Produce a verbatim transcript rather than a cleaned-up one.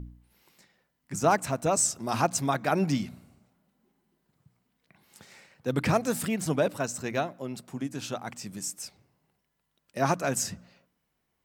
Gesagt hat das Mahatma Gandhi. Der bekannte Friedensnobelpreisträger und politische Aktivist. Er hat als